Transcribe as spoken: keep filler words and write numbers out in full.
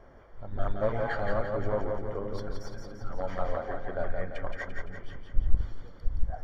منبع این خبر کجا بود؟ درست است، همان مقاله‌ای که در هند چاپ شده بود.